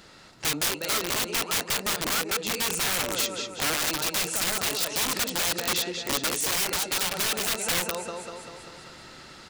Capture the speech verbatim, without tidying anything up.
Também ele acaba chamando de exames, com a indicação das fichas médicas iniciais à realização